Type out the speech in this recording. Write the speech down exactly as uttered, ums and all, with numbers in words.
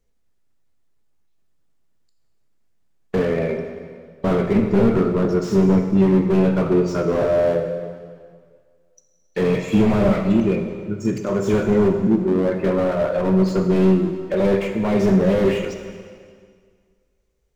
É, olha, tem tantas, mas assim, uma que me vem à cabeça agora é, é Fio Maravilha. Não sei, talvez você já tenha ouvido, é aquela, é uma música bem. Ela é tipo mais enérgica,